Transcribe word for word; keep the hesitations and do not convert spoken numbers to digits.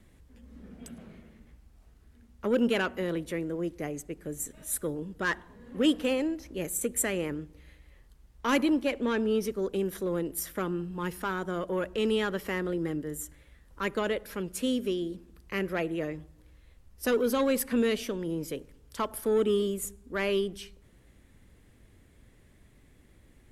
I wouldn't get up early during the weekdays because of school, but weekend, yes, six a.m. I didn't get my musical influence from my father or any other family members. I got it from T V and radio. So it was always commercial music, top forties, Rage,